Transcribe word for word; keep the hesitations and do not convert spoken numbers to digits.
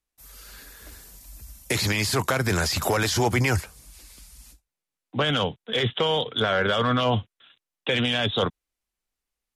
Exministro Cárdenas, ¿y cuál es su opinión? Bueno, esto, la verdad, uno no termina de sorprender.